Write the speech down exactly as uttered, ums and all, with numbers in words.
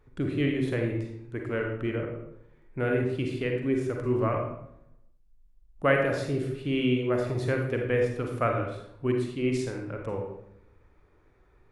To hear you say it, declared Peter, nodding his head with approval, quite as if he was himself the best of fathers, which he isn't at all.